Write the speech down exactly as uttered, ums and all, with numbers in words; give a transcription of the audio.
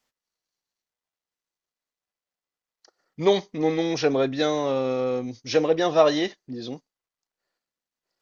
Non, non, non, j'aimerais bien, euh, j'aimerais bien varier, disons.